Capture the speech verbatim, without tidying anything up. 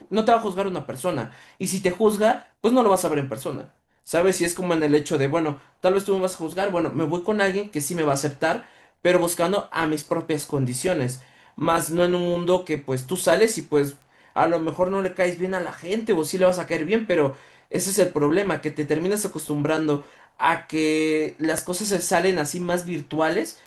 No te va a juzgar una persona. Y si te juzga, pues no lo vas a ver en persona. ¿Sabes? Y es como en el hecho de, bueno, tal vez tú me vas a juzgar, bueno, me voy con alguien que sí me va a aceptar, pero buscando a mis propias condiciones. Más no en un mundo que pues tú sales y pues a lo mejor no le caes bien a la gente o sí le vas a caer bien, pero ese es el problema, que te terminas acostumbrando a que las cosas se salen así más virtuales